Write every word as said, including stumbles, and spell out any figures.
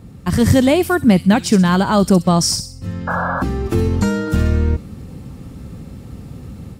Geleverd met Nationale Autopas.